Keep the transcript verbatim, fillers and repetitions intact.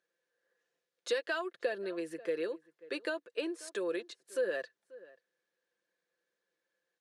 Check out کرنہٕ وِزِ کٔرِو پک اپ ان سٹورٕچ ژٲر۔